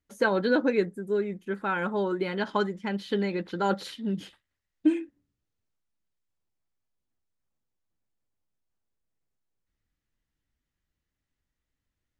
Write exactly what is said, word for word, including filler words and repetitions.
像我真的会给自己做预制饭，然后连着好几天吃那个，直到吃腻。